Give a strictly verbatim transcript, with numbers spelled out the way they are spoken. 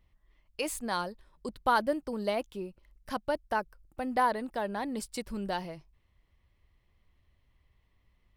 ਇਸ ਨਾਲ ਉਤਪਾਦਨ ਤੋਂ ਲੈ ਕੇ ਖਪਤ ਤੱਕ ਭੰਡਾਰਨ ਕਰਨਾ ਨਿਸ਼ਚਿਤ ਹੁੰਦਾ ਹੈ।